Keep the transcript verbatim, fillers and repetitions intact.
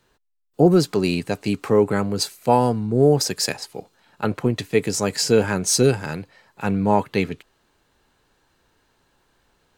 Others believe that the program was far more successful and point to figures like Sirhan Sirhan and Mark David